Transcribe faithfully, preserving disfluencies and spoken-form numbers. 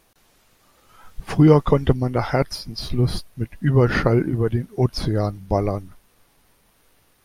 Früher konnte man nach Herzenslust mit Überschall über den Ozean ballern.